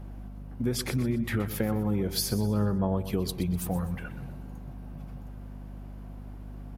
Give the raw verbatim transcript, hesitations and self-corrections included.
This can lead to a family of similar molecules being formed.